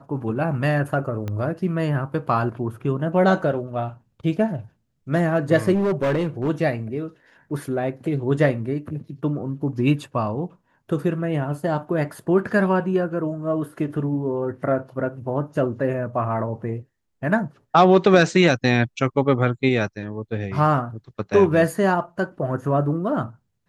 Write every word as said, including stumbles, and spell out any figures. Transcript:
आपको बोला मैं ऐसा करूंगा कि मैं यहाँ पे पाल पोस के उन्हें बड़ा करूंगा। ठीक है। मैं यहाँ जैसे ही हम्म। वो बड़े हो जाएंगे, उस लायक के हो जाएंगे कि, कि तुम उनको बेच पाओ, तो फिर मैं यहाँ से आपको एक्सपोर्ट करवा दिया करूंगा उसके थ्रू। ट्रक व्रक बहुत चलते हैं पहाड़ों पे, है ना। हाँ वो तो वैसे ही आते हैं, ट्रकों पे भर के ही आते हैं, वो तो है ही, वो हाँ, तो पता है तो भाई। वैसे आप तक पहुंचवा दूंगा।